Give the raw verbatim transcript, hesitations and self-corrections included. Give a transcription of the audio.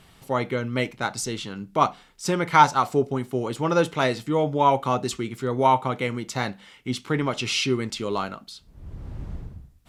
before I go and make that decision. But Tsimikas at four point four is one of those players, if you're on wildcard this week, if you're a wildcard game week ten, he's pretty much a shoe into your lineups.